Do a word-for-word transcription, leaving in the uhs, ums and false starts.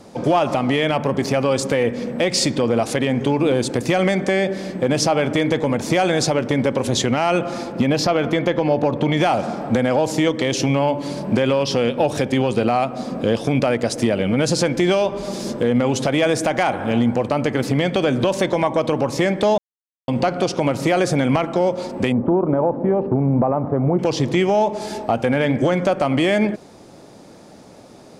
Lo cual también ha propiciado este éxito de la Feria Entur, especialmente en esa vertiente comercial, en esa vertiente profesional y en esa vertiente como oportunidad de negocio, que es uno de los eh, objetivos de la eh, Junta de Castilla y León. En ese sentido, eh, me gustaría destacar el importante crecimiento del doce coma cuatro por ciento. Contactos comerciales en el marco de Intur Negocios, un balance muy positivo a tener en cuenta también.